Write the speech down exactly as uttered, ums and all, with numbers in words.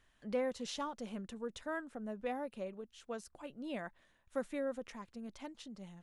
dare to shout to him to return from the barricade, which was quite near, for fear of attracting attention to him.